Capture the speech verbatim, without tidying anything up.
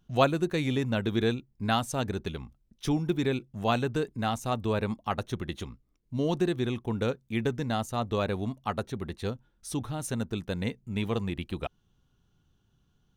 വലത് കൈയിലെ നടുവിരൽ നാസാഗ്രത്തിലും ചൂണ്ടുവിരൽ വലത് നാസാദ്വാരം അടച്ചുപിടിച്ചും മോതിരവിരൽകൊണ്ട് ഇടത് നാസാദ്വാരവും അടച്ചുപിടിച്ച് സുഖാസനത്തിൽ തന്നെ നിവർന്നിരിക്കുക